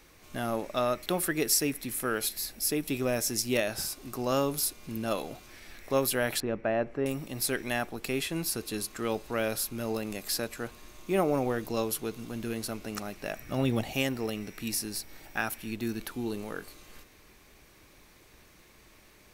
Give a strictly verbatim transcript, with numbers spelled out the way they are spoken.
Now, uh, don't forget safety first. Safety glasses, yes. Gloves, no. Gloves are actually a bad thing in certain applications, such as drill press, milling, et cetera. You don't want to wear gloves when, when doing something like that. Only when handling the pieces after you do the tooling work.